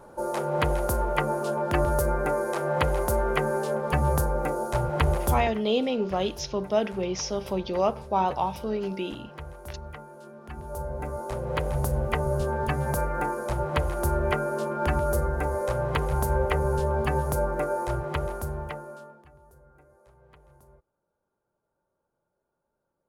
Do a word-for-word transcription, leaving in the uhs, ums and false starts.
Acquire naming rights for Budweiser for Europe while offering B.